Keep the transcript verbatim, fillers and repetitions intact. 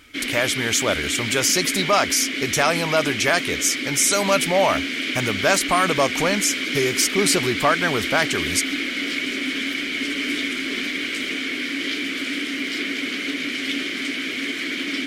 Cashmere sweaters from just sixty bucks, Italian leather jackets, and so much more. And the best part about Quince, they exclusively partner with factories.